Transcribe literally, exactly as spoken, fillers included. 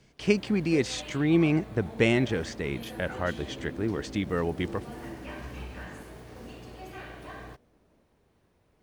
K Q E D is streaming the banjo stage at Hardly Strictly, where Steve Burr will be performing.